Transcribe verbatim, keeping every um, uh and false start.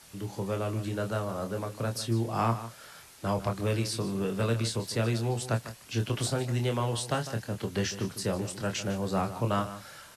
Jednoducho veľa ľudí nadáva na demokraciu a naopak velí, velebí socializmus, tak že toto sa nikdy nemalo stať, takáto deštrukcia lustračného zákona